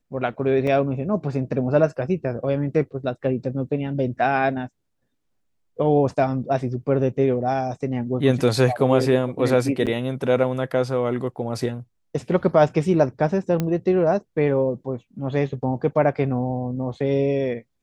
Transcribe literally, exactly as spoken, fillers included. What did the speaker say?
por la curiosidad uno dice, no, pues entremos a las casitas. Obviamente, pues las casitas no tenían ventanas o estaban así súper deterioradas, tenían Y huecos en las entonces, ¿cómo paredes, hacían? en O el sea, si piso. querían entrar a una casa o algo, ¿cómo hacían? Es que lo que pasa es que sí, las casas están muy deterioradas, pero pues no sé, supongo que para que no, no se